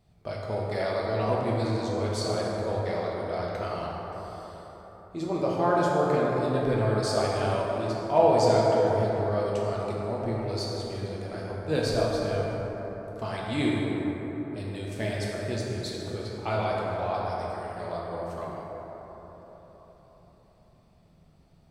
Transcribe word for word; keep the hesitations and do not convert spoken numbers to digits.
by Cole Gallagher, and I hope you visit his website at cole gallagher dot com. He's one of the hardest working independent artists I know. He's always out there hitting the road trying to get more people to listen to his music, and I hope this helps him find you and new fans for his music, because I like him a lot.